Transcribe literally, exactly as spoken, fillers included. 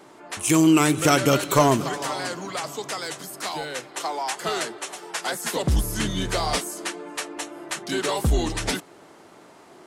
June Niger dot com. I see some pussy niggas. They don't fold.